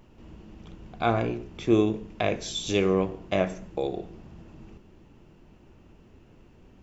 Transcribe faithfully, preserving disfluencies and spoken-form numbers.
I two X zero F O